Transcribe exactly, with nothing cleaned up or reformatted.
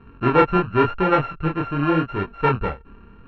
এবছর জ্যৈষ্ঠ রাশি থেকে শুরু হয়েছে ক্যাম্পাস।